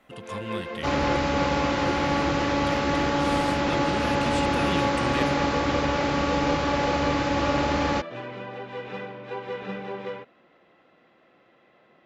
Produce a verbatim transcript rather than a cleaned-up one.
ちょっと考えている。貿易自体を止める